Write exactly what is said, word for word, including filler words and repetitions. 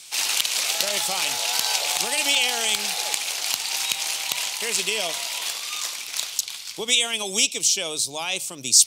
Very fine. We're going to be airing, here's the deal. We'll be airing a week of shows live from the